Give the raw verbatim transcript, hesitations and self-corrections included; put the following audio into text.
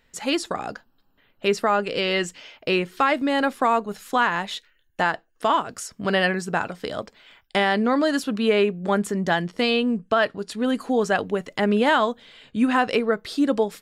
Haze Frog. Haze Frog is a five mana frog with flash that fogs when it enters the battlefield. And normally this would be a once and done thing, but what's really cool is that with M E L, you have a repeatable